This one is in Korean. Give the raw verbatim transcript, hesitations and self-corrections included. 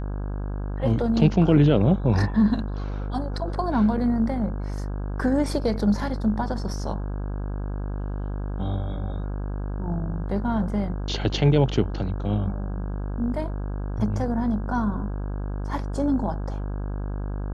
어, 그랬더니 통풍 걸리지 않아? 어. 아니 통풍은 안 걸리는데 그 시기에 좀 살이 좀 빠졌었어. 아, 어, 내가 이제 잘 챙겨 먹지 못하니까. 어, 근데 음. 재택을 하니까 살이 찌는 것 같아.